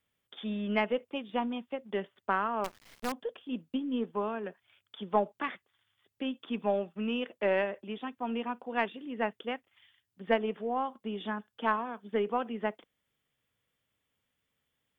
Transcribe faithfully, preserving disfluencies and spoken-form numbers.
qui n'avaient peut-être jamais fait de sport. Ils ont tous les bénévoles qui vont participer, qui vont venir, euh, les gens qui vont venir encourager les athlètes. Vous allez voir des gens de cœur, vous allez voir des athlètes